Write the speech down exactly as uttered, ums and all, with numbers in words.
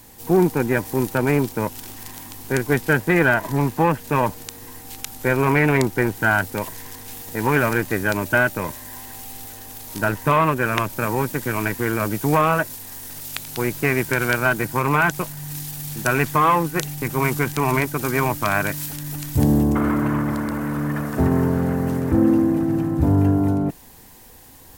punto di appuntamento per questa sera, un posto perlomeno impensato, e voi lo avrete già notato dal tono della nostra voce, che non è quello abituale, poiché vi perverrà deformato dalle pause che come in questo momento dobbiamo fare.